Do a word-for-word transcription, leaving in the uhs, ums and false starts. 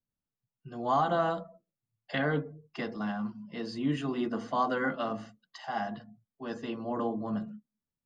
Nuada Ergedlam is usually the father of Tad with a mortal woman.